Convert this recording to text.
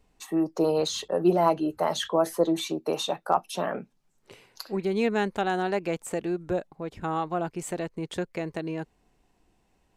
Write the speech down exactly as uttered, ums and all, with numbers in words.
fűtés, világítás, korszerűsítések kapcsán. Ugye nyilván talán a legegyszerűbb, hogyha valaki szeretné csökkenteni a